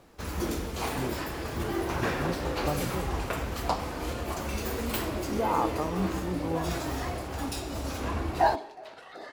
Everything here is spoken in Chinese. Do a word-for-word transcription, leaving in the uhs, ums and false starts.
亚当之光。